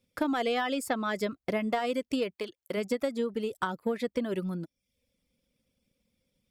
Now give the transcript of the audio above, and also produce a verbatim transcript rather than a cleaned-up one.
പ്രമുഖ മലയാളി സമാജം രണ്ടായിരത്തിയെട്ടിൽ രജത ജൂബിലി ആഘോഷത്തിനൊരുങ്ങുന്നു.